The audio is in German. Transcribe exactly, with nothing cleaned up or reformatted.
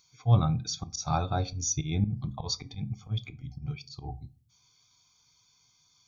Vorland ist von zahlreichen Seen und ausgedehnten Feuchtgebieten durchzogen.